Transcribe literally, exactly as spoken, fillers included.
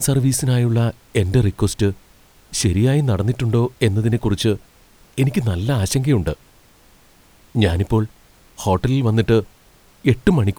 സർവീസിനായുള്ള എന്റെ റിക്വസ്റ്റ് ശരിയായി നടന്നിട്ടുണ്ടോ എന്നതിനെക്കുറിച്ച് എനിക്ക് നല്ല ആശങ്കയുണ്ട്. ഞാനിപ്പോൾ ഹോട്ടലിൽ വന്നിട്ട് എട്ട് മണിക്കൂർ